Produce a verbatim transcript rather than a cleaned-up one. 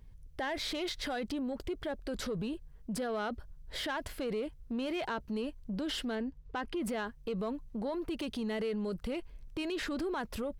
তার শেষ ছয়টি মুক্তিপ্রাপ্ত ছবি জওয়াব, সাত ফেরে, মেরে আপনে, দুশমন, পাকিজা এবং গোমতী কে কিনারের মধ্যে তিনি শুধুমাত্র